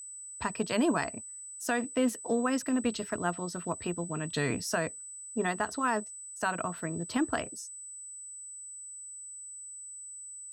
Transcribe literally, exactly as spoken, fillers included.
package anyway. So there's always going to be different levels of what people want to do. So, you know, that's why I've started offering the templates.